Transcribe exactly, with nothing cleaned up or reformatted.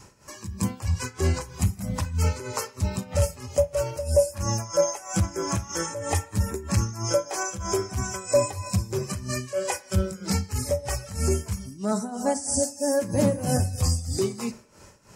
Mahawasaka bera